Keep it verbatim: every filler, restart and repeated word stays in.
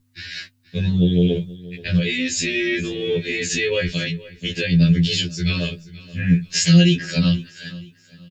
この、なんか衛星の、衛星 Wi-Fi みたいな技術が、うん、スターリンクかな。